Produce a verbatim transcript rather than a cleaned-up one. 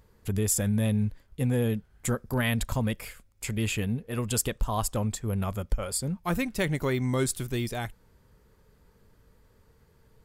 for this, and then in the dr- grand comic tradition, it'll just get passed on to another person. I think technically most of these act